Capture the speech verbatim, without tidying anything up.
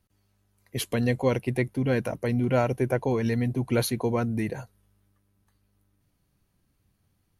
Espainiako arkitektura eta apaindura arteetako elementu klasiko bat dira.